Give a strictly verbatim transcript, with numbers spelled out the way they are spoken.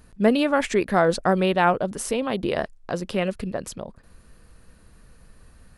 Many of our streetcars are made out of the same idea as a can of condensed milk.